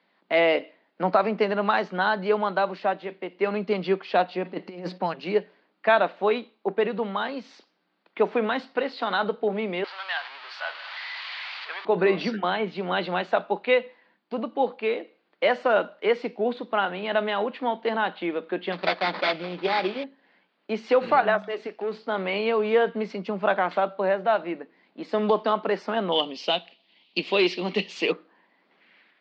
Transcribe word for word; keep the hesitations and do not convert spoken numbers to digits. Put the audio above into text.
é, não estava entendendo mais nada e eu mandava o chat G P T, eu não entendia o que o chat G P T respondia. Cara, foi o período mais... que eu fui mais pressionado por mim mesmo na minha vida, sabe? Eu me cobrei Nossa. demais, demais, demais, sabe por quê? Tudo porque essa, esse curso, para mim, era a minha última alternativa, porque eu tinha fracassado em engenharia, e se eu falhasse hum. nesse curso também, eu ia me sentir um fracassado pro resto da vida. Isso me botou uma pressão enorme, sabe? E foi isso que aconteceu.